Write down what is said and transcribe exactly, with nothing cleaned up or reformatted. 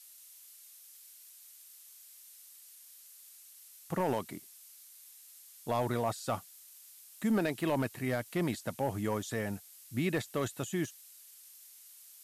Prologi. Laurilassa, kymmenen kilometriä Kemistä pohjoiseen, viidestoista syyskuuta